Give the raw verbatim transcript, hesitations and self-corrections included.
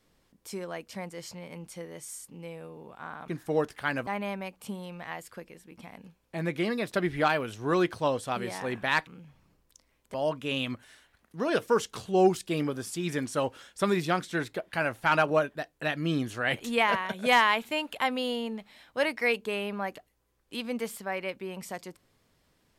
to like transition it into this new um, back and forth kind of dynamic team as quick as we can. And the game against W P I was really close, obviously. Yeah. Back ball game, really the first close game of the season. So some of these youngsters kind of found out what that, that means, right? Yeah, yeah. I think, I mean, what a great game. Like, even despite it being such a